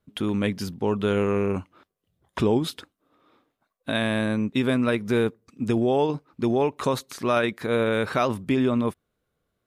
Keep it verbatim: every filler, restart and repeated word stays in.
to make this border closed. And even like the the wall, the wall costs like a half billion of